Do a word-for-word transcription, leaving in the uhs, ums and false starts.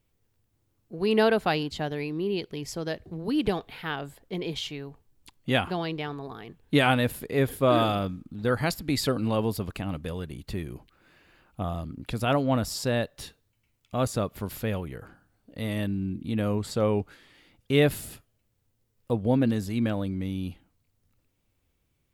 we notify each other immediately so that we don't have an issue yeah. going down the line. Yeah, and if, if uh, there has to be certain levels of accountability too, because um, I don't want to set us up for failure. And, you know, so if a woman is emailing me